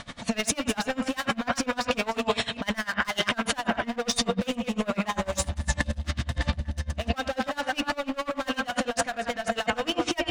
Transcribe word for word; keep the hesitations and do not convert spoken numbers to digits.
Por ejemplo, las máximas que hoy van a alcanzar los veintinueve grados. En cuanto al tráfico, normalidad en las carreteras de la provincia.